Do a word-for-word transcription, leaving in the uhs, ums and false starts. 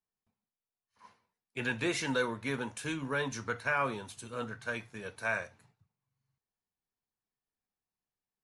In addition, they were given two Ranger battalions to undertake the attack.